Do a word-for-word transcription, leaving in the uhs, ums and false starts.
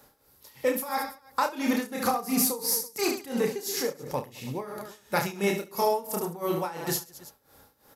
In fact, I believe it is because he's so steeped in the history of the publishing work that he made the call for the worldwide distribution.